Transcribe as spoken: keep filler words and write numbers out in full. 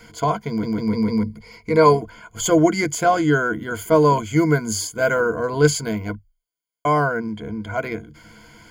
talking with, you know, so what do you tell your, your fellow humans that are, are listening? Are and, and how do you...